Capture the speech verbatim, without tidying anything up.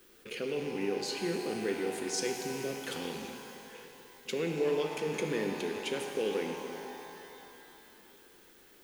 Hell on Wheels here on radio free satan dot com. Join Warlock and Commander Jeff Bowling